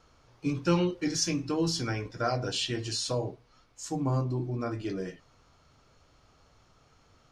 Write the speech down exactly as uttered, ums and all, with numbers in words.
Então ele sentou-se na entrada cheia de sol, fumando o narguilé.